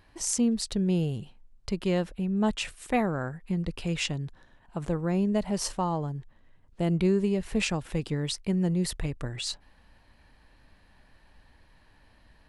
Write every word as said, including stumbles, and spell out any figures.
This seems to me to give a much fairer indication of the rain that has fallen than do the official figures in the newspapers.